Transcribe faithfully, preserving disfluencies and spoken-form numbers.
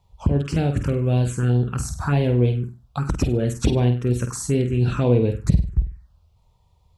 Her character was an aspiring actress trying to succeed in Hollywood.